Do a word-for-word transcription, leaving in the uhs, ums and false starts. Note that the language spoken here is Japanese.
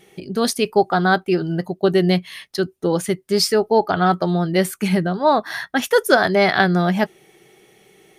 どうしていこうかなっていうので、ここでね、ちょっと設定しておこうかなと思うんですけれども、ま、一つはね、あの、ひゃ